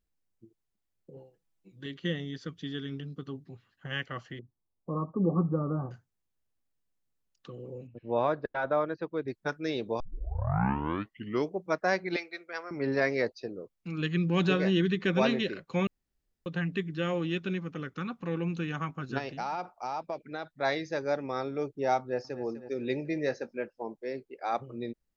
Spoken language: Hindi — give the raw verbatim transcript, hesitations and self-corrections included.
तो देखे हैं ये सब चीजें लिंक्डइन पे तो हैं काफी। और अब तो बहुत ज्यादा है। तो बहुत ज्यादा होने से कोई दिक्कत नहीं है, बहुत लोगों को पता है कि लिंक्डइन पे हमें मिल जाएंगे अच्छे लोग। लेकिन बहुत ठीक ज्यादा है, ये भी दिक्कत है ना कि क्वालिटी। कौन ऑथेंटिक जाओ ये तो नहीं पता लगता ना, प्रॉब्लम तो यहाँ फंस नहीं, जाती है। आप आप अपना प्राइस अगर मान लो कि आप जैसे बोलते हो लिंक्डइन जैसे प्लेटफॉर्म पे कि आप हम्म।